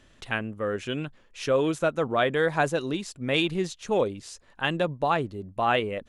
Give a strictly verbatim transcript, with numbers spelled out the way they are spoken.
ten version shows that the writer has at least made his choice and abided by it.